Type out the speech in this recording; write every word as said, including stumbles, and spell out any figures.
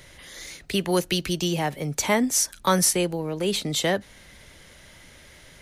People with B P D have intense, unstable relationships.